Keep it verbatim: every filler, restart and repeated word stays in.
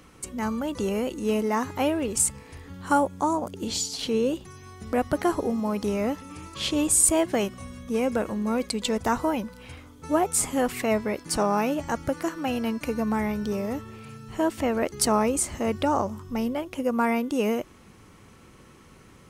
Nama dia ialah Iris. How old is she? Berapakah umur dia? She's seven. Dia berumur tujuh tahun. What's her favorite toy? Apakah mainan kegemaran dia? Her favorite toy is her doll. Mainan kegemaran dia